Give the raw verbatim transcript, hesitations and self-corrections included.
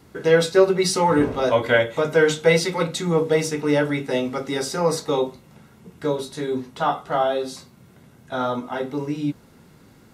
They're still to be sorted, but okay. But there's basically two of basically everything. But the oscilloscope goes to top prize, um, I believe.